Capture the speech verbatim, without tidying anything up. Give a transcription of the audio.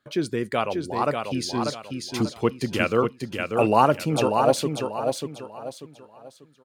They've got a lot of pieces to put together. A lot of teams are also